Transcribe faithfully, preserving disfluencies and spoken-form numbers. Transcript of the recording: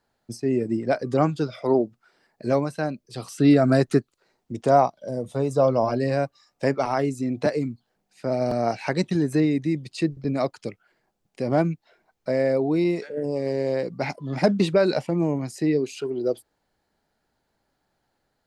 الرومانسية دي، لأ دراما الحروب، اللي هو مثلًا شخصية ماتت بتاع آآ فيزعلوا عليها، فيبقى عايز ينتقم، فالحاجات اللي زي دي بتشدّني أكتر، تمام، آآ و آآ باح ما باحبش بقى الأفلام الرومانسية والشغل ده بص